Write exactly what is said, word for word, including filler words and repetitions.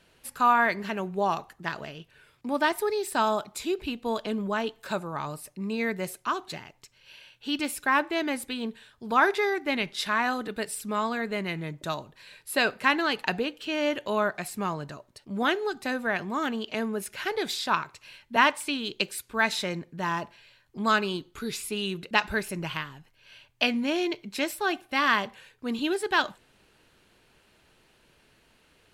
his car and kind of walk that way. Well, that's when he saw two people in white coveralls near this object. He described them as being larger than a child, but smaller than an adult. So kind of like a big kid or a small adult. One looked over at Lonnie and was kind of shocked. That's the expression that Lonnie perceived that person to have. And then just like that, when he was about